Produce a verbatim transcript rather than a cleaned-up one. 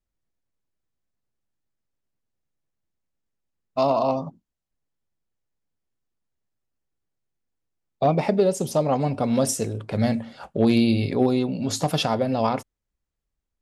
اه اه اه بحب باسم سمرة عموما كممثل كمان و... ومصطفى شعبان لو عارف.